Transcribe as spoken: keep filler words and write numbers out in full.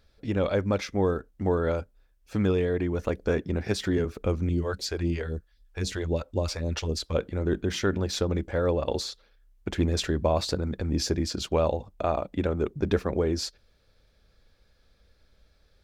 you know, I have much more more uh, familiarity with like the, you know, history of, of New York City or history of Los Angeles, but, you know, there, there's certainly so many parallels between the history of Boston and, and these cities as well. Uh, you know, the, the different ways